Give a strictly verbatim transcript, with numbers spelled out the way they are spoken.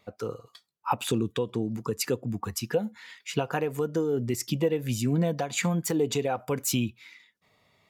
absolut totul bucățică cu bucățică și la care văd deschidere, viziune, dar și o înțelegere a părții